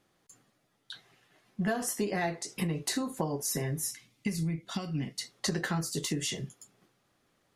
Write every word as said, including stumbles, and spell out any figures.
Thus the act, in a twofold sense, is repugnant to the Constitution.